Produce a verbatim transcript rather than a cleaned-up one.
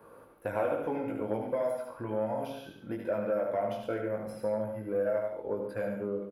Der Haltepunkt Rombas-Coulanges liegt an der Bahnstrecke Saint-Hilaire–Autun.